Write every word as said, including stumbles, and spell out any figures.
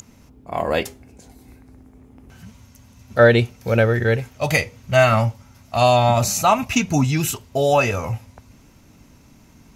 All right. Alrighty, whenever you're ready. Okay, now, uh, some people use oil